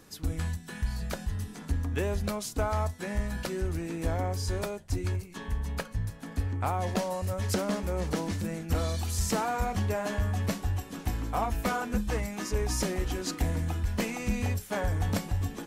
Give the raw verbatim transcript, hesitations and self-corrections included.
There's no stopping curiosity. I wanna turn the whole thing upside down. I'll find the things they say just can't be found.